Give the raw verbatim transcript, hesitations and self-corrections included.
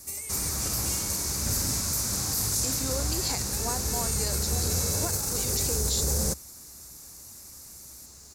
If you only had one more year to live, what would you change?